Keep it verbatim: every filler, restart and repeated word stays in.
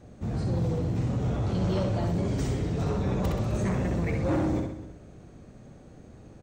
So இங்கே உட்காந்து சாப்பிட போகிறேன்.